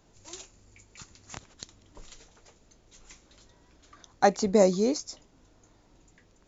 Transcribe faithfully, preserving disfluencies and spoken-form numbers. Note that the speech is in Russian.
а тебя есть